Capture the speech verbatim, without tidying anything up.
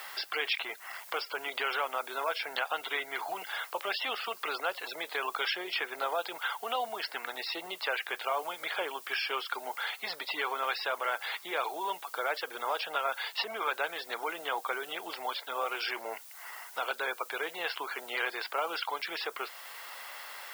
спрэчкі. Прадстаўнік дзяржаўнага абвінавачання Андрэй Мігун папрасіў суд прызнаць Змітрыя Лукашевіча вінаватым у наўмысным нанесенні цяжкай траўмы Міхаілу Пішэўскаму і збіцці ягонага сябра і агулам пакараць абвінавачанага сямю гадамі зняволення ў калоніі ўзмоцненага рэжыму. Нагадаю, папярэднія слуханні гэтай справы скончыліся пры